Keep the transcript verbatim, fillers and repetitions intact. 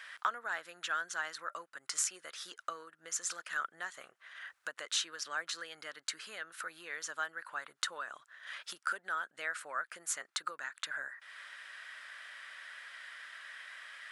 On arriving, John's eyes were opened to see that he owed Missus Lecount nothing, but that she was largely indebted to him for years of unrequited toil. He could not, therefore, consent to go back to her.